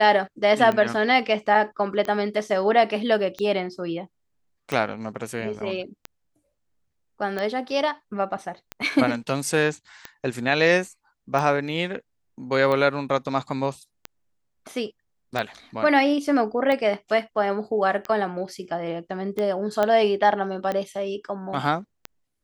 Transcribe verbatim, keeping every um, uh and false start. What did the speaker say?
Claro, de esa Y no, persona que está completamente segura que es lo que quiere en su vida. claro, me parece Y bien, la verdad. sí, cuando ella quiera, va a pasar. Bueno, entonces el final es, vas a venir, voy a volar un rato más con vos. Sí. Dale, bueno. Bueno, ahí se me ocurre que después podemos jugar con la música directamente, un solo de guitarra me parece ahí como Ajá.